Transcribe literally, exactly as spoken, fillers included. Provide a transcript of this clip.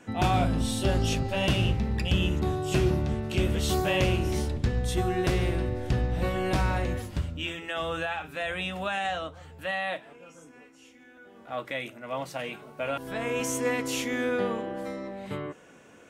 are such pain, need to give her space to live her life. You know that very well. There. Ok, nos vamos ahí. Perdón. Face the truth.